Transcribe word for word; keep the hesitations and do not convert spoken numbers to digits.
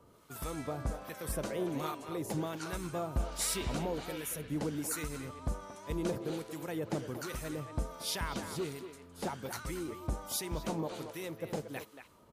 November ثلاثة وسبعين مع بليس مع نمبر شي عمو كان لسه بيولي سهل اني نخدم وانتي ورايا تنبر وحله شعب جهل شعب خبير شي ما فما قدام كثرة لحن